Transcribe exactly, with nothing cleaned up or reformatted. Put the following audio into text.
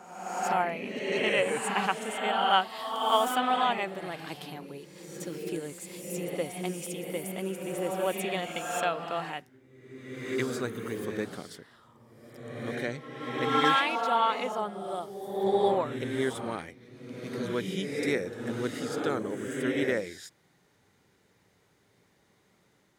Sorry, it is. I have to say it out loud. All summer long, I've been like, I can't wait till Felix sees this, and he sees this, and he sees this. What's he going to think? So, go ahead. It was like a Grateful Dead concert. Okay? And my jaw is on the floor. And here's why. Because what he did and what he's done over thirty days